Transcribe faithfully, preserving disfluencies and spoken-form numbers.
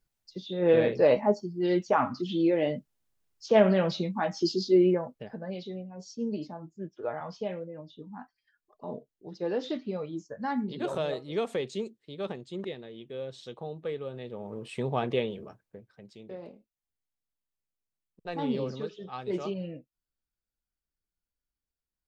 就是对他其实讲就是一个人陷入那种循环，其实是一种可能也是因为他心理上自责，然后陷入那种循环。哦，我觉得是挺有意思的。那你一个很一个非经一个很经典的一个时空悖论那种循环电影吧，对，很经典。对。那你有什么啊？最近